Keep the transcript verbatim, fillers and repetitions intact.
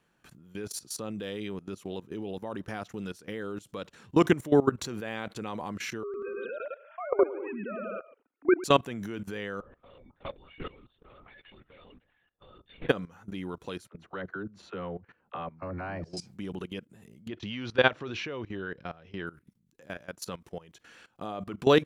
this Sunday. This will it will have already passed when this airs, but looking forward to that, and I'm I'm sure something good there. Um, a couple of shows uh, I actually found uh, Tim, the Replacements record, so um, oh nice, we'll be able to get get to use that for the show here uh, here at, at some point. Uh, but Blake,